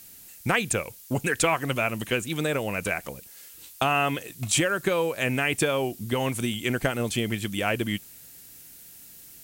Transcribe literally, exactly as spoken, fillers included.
Naito when they're talking about him because even they don't want to tackle it. Um, Jericho and Naito going for the Intercontinental Championship, the I W